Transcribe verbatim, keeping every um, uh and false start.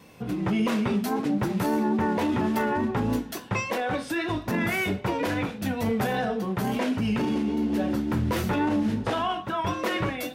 Every single day make you a memory. Don't, don't leave me